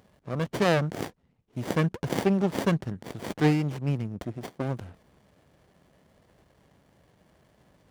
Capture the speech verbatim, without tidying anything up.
On a chance he sent a single sentence of strange meaning to his father.